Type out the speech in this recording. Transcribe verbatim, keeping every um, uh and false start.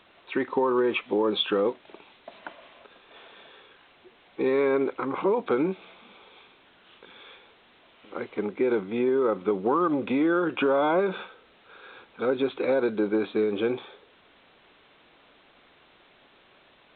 three quarter inch bore and stroke. And I'm hoping I can get a view of the worm gear drive that I just added to this engine.